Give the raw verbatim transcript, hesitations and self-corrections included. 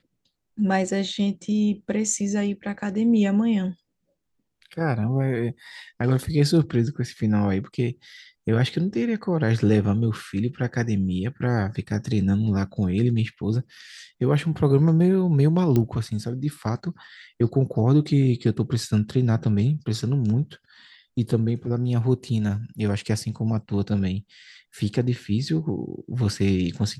mas a gente precisa ir pra academia amanhã. Caramba, é- agora eu fiquei surpreso com esse final aí, porque eu acho que eu não teria coragem de levar meu filho pra academia pra ficar treinando lá com ele, e minha esposa. Eu acho um programa meio, meio maluco, assim, sabe? De fato, eu concordo que, que eu tô precisando treinar também, precisando muito, e também pela minha rotina. Eu acho que assim como a tua também, fica difícil você conseguir